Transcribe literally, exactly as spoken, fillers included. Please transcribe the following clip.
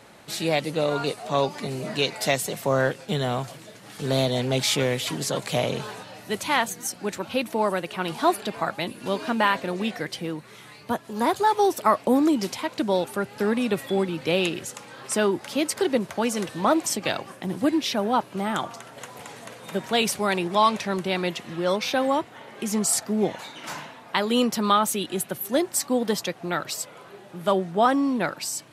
She had to go get poked and get tested for, you know, lead and make sure she was okay. The tests, which were paid for by the county health department, will come back in a week or two. But lead levels are only detectable for thirty to forty days. So kids could have been poisoned months ago, and it wouldn't show up now. The place where any long-term damage will show up is in school. Eileen Tomasi is the Flint School District nurse, the one nurse